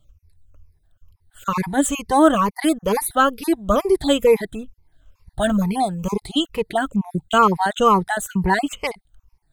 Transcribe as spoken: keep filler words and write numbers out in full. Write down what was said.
Pharmacy તો રાત્રે દસ વાગ્યે બંધ થઈ ગઈ હતી, પણ મને અંદરથી કેટલાક મોટા અવાજો આવતા સંભળાય છે.